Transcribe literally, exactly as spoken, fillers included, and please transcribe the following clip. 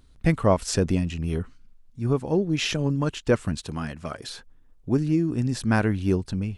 "Pencroft," said the engineer, "you have always shown much deference to my advice. Will you in this matter yield to me?